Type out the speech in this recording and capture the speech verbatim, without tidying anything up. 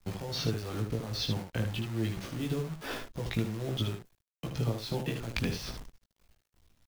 française à l'opération Enduring Freedom porte le nom de Opération Héraclès.